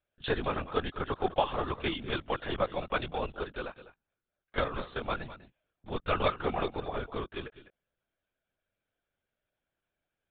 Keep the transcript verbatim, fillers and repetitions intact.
ସେମାନଙ୍କ ନିକଟକୁ ବାହାର ଲୋକେ ଇମେଲ ପଠାଇବା କମ୍ପାନୀ ବନ୍ଦ କରିଦେଲା, କାରଣ ସେମାନେ ଭୂତାଣୁ ଆକ୍ରମଣକୁ ଭୟ କରୁଥିଲେ।